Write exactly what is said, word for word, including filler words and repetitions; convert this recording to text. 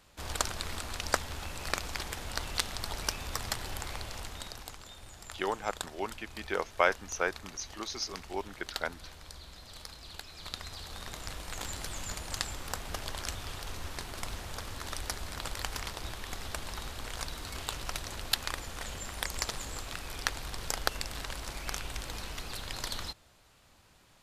Die Region hatten Wohngebiete auf beiden Seiten des Flusses und wurden getrennt.